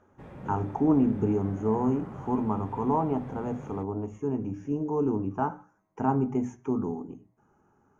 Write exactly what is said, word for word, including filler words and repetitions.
Alcuni brionzoi formano colonie attraverso la connessione di singole unità tramite stoloni.